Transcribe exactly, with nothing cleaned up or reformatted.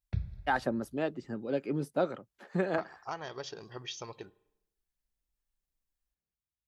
عشان ما سمعتش انا بقول لك ايه، مستغرب. أ- انا يا باشا ما بحبش السمك